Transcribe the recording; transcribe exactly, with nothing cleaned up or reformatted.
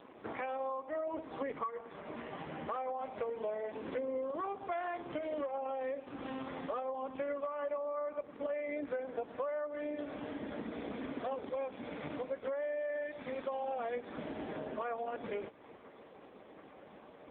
Cowgirl, sweetheart, I want to learn to rope and to ride. I want to ride o'er the plains and the prairies, out west of the great divide. I want to